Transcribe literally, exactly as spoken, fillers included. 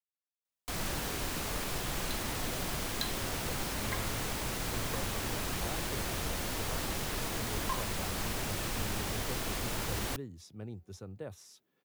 Men inte sedan dess.